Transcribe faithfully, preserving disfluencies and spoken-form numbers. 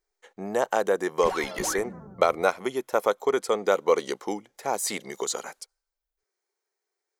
نه عدد واقعی سن بر نحوه تفکرتان درباره پول تأثیر می‌گذارد.